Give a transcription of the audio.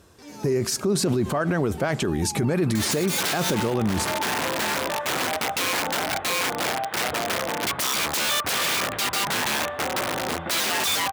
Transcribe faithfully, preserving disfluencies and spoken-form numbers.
They exclusively partner with factories committed to safe, ethical, and responsible.